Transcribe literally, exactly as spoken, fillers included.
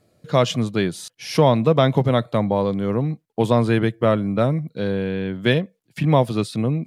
karşınızdayız. Şu anda ben Kopenhag'dan bağlanıyorum. Ozan Zeybek Berlin'den ee, ve film hafızasının